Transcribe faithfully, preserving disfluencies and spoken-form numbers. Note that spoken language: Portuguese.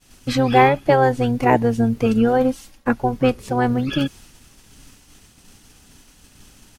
julgar pelas entradas anteriores, a competição é muito